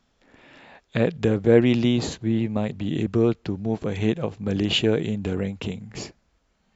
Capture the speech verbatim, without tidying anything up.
at the very least we might be able to move ahead of Malaysia in the rankings